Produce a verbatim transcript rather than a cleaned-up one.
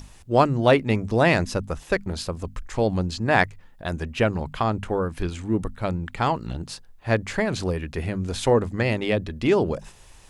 One lightning glance at the thickness of the patrolman's neck and the general contour of his rubicund countenance had translated to him the sort of man he had to deal with.